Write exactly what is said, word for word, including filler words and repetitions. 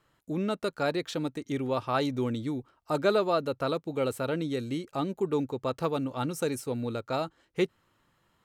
ಉನ್ನತ ಕಾರ್ಯಕ್ಷಮತೆ ಇರುವ ಹಾಯಿದೋಣಿಯು ಅಗಲವಾದ ತಲಪುಗಳ ಸರಣಿಯಲ್ಲಿ ಅಂಕು ಡೊಂಕು ಪಥವನ್ನು ಅನುಸರಿಸುವ ಮೂಲಕ ಹೆಚ್ಚು